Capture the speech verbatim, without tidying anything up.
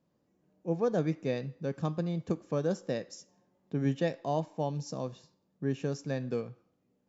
over the weekend the company took further steps to reject all forms of racial slander